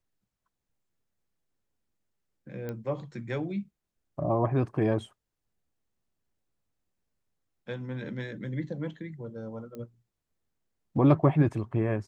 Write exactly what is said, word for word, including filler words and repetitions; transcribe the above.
آه، الضغط الجوي. اه، وحدة قياسه. المل- مل- مليمتر ميركوري ولا ولا أنا بقى؟ بقول لك وحدة القياس.